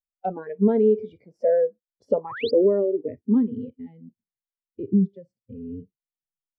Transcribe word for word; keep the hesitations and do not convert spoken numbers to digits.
amount of money because you can serve so much of the world with money. And it was just a